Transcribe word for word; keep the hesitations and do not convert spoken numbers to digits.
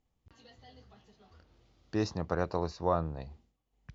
песня пряталась в ванной